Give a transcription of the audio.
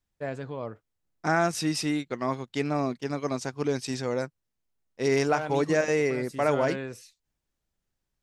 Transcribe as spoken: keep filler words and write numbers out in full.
sea, ese jugador. Ah, sí, sí, conozco. ¿Quién no, quién no conoce a Julio Enciso, verdad? Es la Para mí, joya Ju- Julio de Enciso Paraguay. es.